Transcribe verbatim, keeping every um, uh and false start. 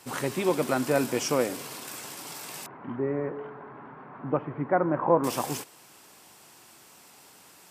objetivo que plantea el P S O E de dosificar mejor los ajustes